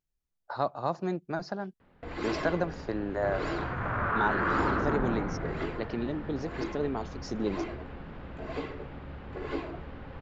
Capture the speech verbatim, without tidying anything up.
ها- هافمنت مثلا بيستخدم في ال مع الفاريبل لينز، لكن ليمبل زيف بيستخدم مع الفيكسد لينز.